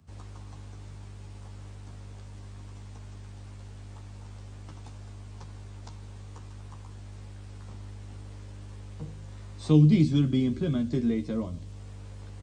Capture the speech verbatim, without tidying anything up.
So these will be implemented later on.